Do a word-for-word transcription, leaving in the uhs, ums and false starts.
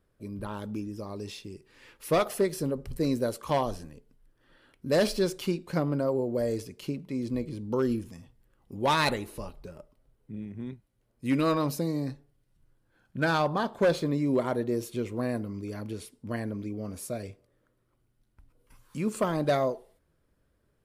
and diabetes, all this shit. Fuck fixing the things that's causing it. Let's just keep coming up with ways to keep these niggas breathing. Why they fucked up. Mm-hmm. You know what I'm saying? Now, my question to you out of this, just randomly, I just randomly want to say, you find out